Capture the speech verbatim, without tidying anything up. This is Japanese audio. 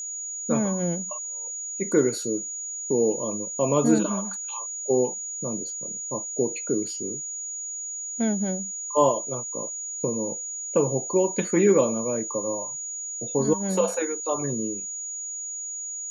うなんか、んうん。あのピクルスをあの甘酢じゃなくて発酵、なんですかね、発酵ピクルスうんうんが、なんか、その、多分北欧って冬が長いから、保存うんうんさせるために、